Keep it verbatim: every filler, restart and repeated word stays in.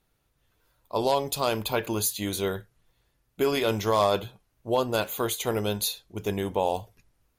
A long-time Titleist user, Billy Andrade won that first tournament with the new ball.